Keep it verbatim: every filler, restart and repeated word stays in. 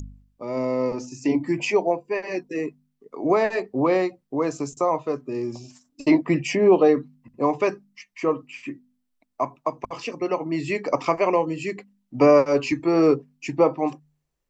Euh, c'est c'est une culture en fait. Et- ouais, ouais, ouais, c'est ça en fait. Et c'est une culture et, et en fait, tu, tu- tu- à, à partir de leur musique, à travers leur musique, bah, tu peux, tu peux apprendre.